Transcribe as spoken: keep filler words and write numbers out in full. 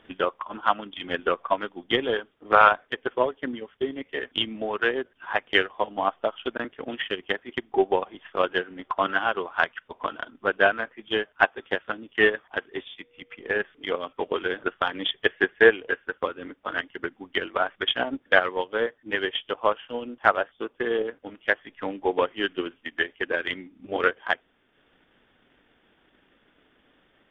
دات کام همون جیمیل دات کام گوگله و اتفاقی که میفته اینه که این مورد هکرها موفق شدن که اون شرکتی که گواهی صادر میکنه رو هک بکنن و در نتیجه حتی کسانی که از اچ تی تی پی اس یا به قول فنیش اس اس ال استفاده میکنن که به گوگل وصل بشن، در واقع نوشته هاشون توسط اون کسی که اون گواهی رو دزدیده که در این مورد هک